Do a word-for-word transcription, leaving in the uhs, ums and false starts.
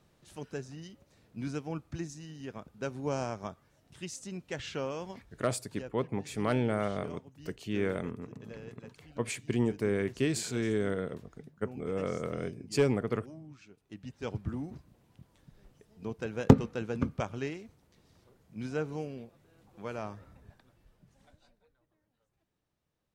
Fantasy. Nous avons le plaisir d'avoir Christine Cachor. Как раз таки под максимально вот такие общепринятые кейсы, те, на которых et Bitter Blue, dont elle va dont elle va nous parler. Nous avons voilà.